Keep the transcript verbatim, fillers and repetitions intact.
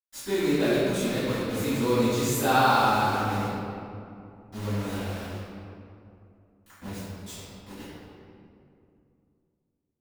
Sperimenta le cucine e poi in questi giorni ci sta.